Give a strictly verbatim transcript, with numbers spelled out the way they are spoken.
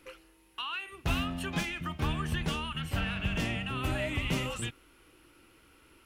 I'm bound to be proposing on a Saturday night.